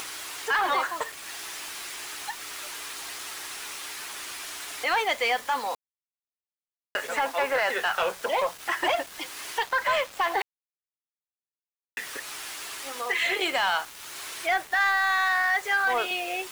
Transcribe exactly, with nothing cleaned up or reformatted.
え、まいなちゃんやったもん。さんかいぐらいやった。え？え？さんかい。でも無理だ。やったー、勝利。